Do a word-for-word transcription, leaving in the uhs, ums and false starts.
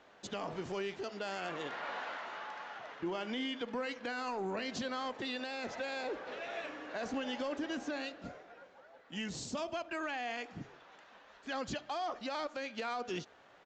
off before you come down here. Do I need to break down wrenching off to your nasty ass? That's when you go to the sink, you soap up the rag. Don't you? Oh, y'all think y'all the